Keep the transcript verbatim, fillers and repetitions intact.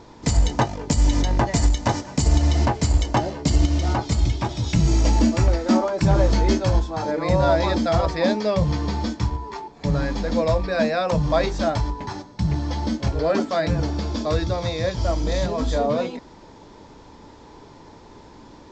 Temita ahí que están haciendo con la gente de Colombia allá, los paisas, Wolfine, saludito a Miguel también, joseador.